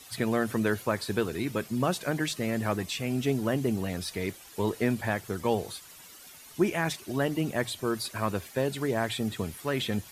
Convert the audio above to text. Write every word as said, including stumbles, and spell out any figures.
can learn from their flexibility, but must understand how the changing lending landscape will impact their goals. We asked lending experts how the Fed's reaction to inflation